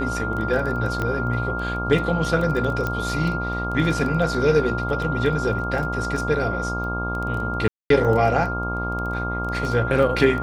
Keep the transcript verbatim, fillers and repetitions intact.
inseguridad en la Ciudad de México. Ve cómo salen de notas. Pues sí, vives en una ciudad de veinticuatro millones de habitantes. ¿Qué esperabas? Uh-huh. ¿Que robara? O sea, pero, que,